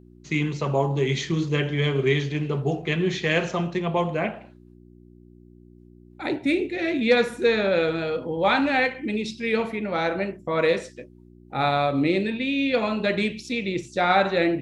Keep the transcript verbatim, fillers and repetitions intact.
seems about the issues that you have raised in the book. Can you share something about that? I think, uh, yes, uh, one at Ministry of Environment Forest, uh, mainly on the deep sea discharge and